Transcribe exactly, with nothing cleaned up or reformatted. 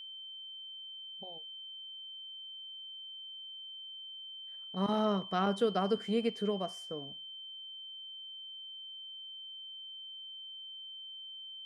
어. 아, 맞아. 나도 그 얘기 들어봤어.